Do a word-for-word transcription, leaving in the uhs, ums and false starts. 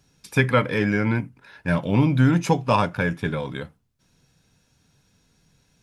Tekrar evlenin, yani onun düğünü çok daha kaliteli oluyor.